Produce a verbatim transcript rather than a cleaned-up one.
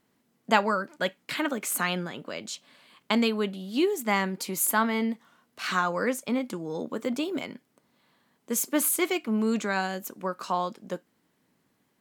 that were like kind of like sign language, and they would use them to summon powers in a duel with a demon. The specific mudras were called the